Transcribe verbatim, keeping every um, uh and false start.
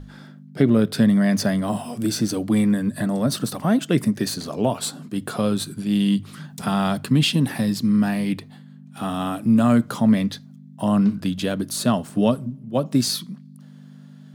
people are turning around saying, oh, this is a win and, and all that sort of stuff. I actually think this is a loss because the uh, Commission has made uh, no comment on the jab itself. What what this